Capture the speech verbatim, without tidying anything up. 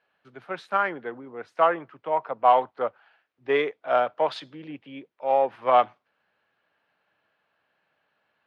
the first time that we were starting to talk about uh, the uh, possibility of uh,